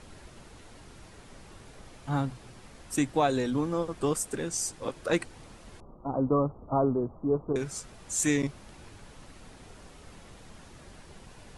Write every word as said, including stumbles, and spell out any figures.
Ah, sí, ¿cuál? ¿El uno, dos, tres? O- ay, al dos, al de sí, ese es. Sí.